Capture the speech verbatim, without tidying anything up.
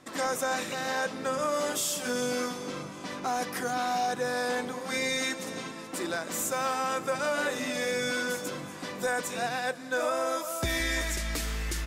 Cause I had no shoe, I cried and wept till I saw the youth that had no fear.